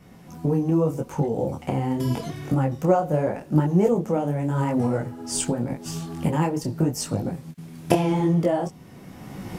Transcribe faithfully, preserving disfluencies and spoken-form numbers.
We knew of the pool, and my brother, my middle brother and I were swimmers, and I was a good swimmer. And uh,